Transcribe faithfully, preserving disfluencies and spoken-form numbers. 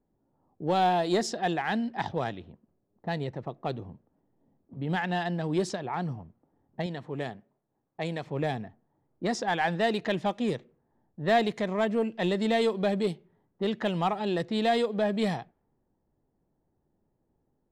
ويسأل عن أحوالهم، كان يتفقدهم، بمعنى أنه يسأل عنهم، أين فلان أين فلانة، يسأل عن ذلك الفقير، ذلك الرجل الذي لا يؤبه به، تلك المرأة التي لا يؤبه بها.